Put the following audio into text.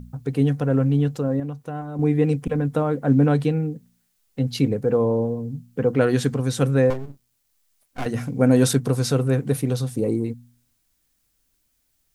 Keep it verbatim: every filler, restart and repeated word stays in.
más pequeños para los niños todavía no está muy bien implementado, al, al menos aquí en, en Chile, pero, pero claro, yo soy profesor de, ah, ya, bueno, yo soy profesor de, de filosofía y